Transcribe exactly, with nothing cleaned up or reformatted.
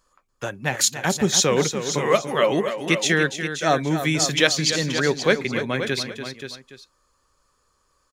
The next, the next episode, episode row, row, get your, your uh, movie suggestions in real quick, and you might just. Might just